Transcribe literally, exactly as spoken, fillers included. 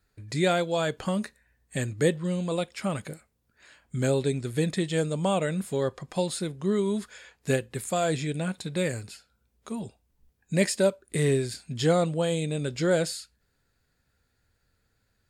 D I Y punk, and bedroom electronica, melding the vintage and the modern for a propulsive groove that defies you not to dance. Cool. Next up is John Wayne in a Dress.